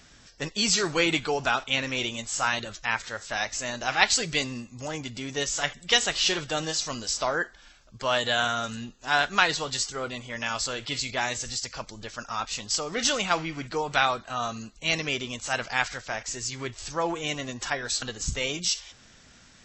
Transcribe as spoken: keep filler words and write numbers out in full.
an easier way to go about animating inside of After Effects, and I've actually been wanting to do this. I guess I should have done this from the start, but um, I might as well just throw it in here now so it gives you guys just a couple of different options. So originally how we would go about um, animating inside of After Effects is you would throw in an entire scene to the stage,